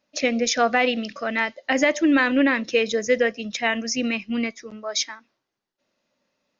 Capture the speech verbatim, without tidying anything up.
چندشاوری میکند. ازتون ممنونم که اجازه دادین چند روزی مهمونتون باشم.